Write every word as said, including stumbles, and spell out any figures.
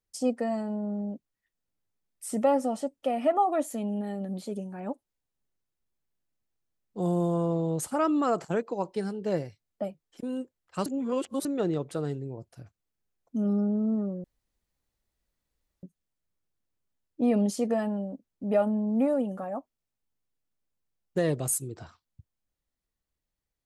음식은 집에서 쉽게 해 먹을 수 있는 음식인가요? 어, 사람마다 다를 것 같긴 한데, 네. 힘, 다소 효- 효순면이 없잖아 있는 것 같아요. 음, 이 음식은 면류인가요? 네, 맞습니다.